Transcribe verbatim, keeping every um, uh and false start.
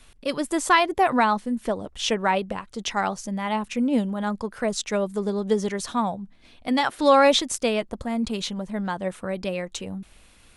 It was decided that Ralph and Philip should ride back to Charleston that afternoon when Uncle Chris drove the little visitors home, and that Flora should stay at the plantation with her mother for a day or two.